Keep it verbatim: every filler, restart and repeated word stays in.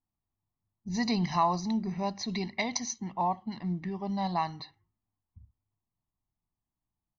Siddinghausen gehört zu den ältesten Orten im Bürener Land.